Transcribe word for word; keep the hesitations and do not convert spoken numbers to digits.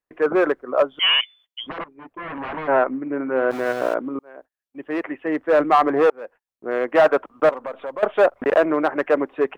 كذلك الاشجار الزيتون معناها من من النفايات اللي يسيب فيها المعمل هذا قاعده تضر برشا برشا، لانه نحن كمتساكنين